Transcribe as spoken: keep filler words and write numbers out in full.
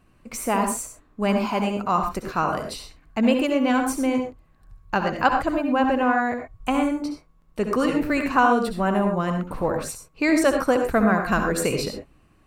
success when heading off to college. I make an announcement of an upcoming webinar and the Gluten-Free College one oh one course. Here's a clip from our conversation.